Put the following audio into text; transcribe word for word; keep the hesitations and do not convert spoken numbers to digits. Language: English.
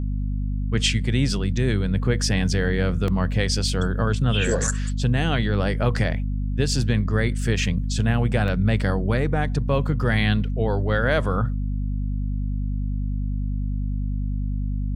which you could easily do in the quicksands area of the Marquesas or, or another sure. area. So now you're like, okay, this has been great fishing. So now we got to make our way back to Boca Grande or wherever.